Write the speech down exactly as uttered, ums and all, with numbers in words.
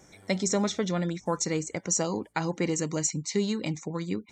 Thank you so much for joining me for today's episode. I hope it is a blessing to you and for you.